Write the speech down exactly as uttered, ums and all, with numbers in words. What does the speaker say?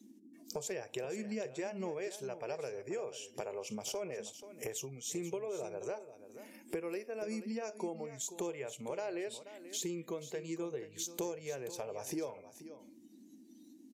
O sea, que la Biblia ya no es la palabra de Dios para los masones, es un símbolo de la verdad, pero leída la Biblia como historias morales sin contenido de historia de salvación.